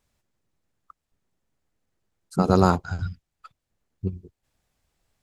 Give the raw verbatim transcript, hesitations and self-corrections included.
สาวตลาดอ่ะอืม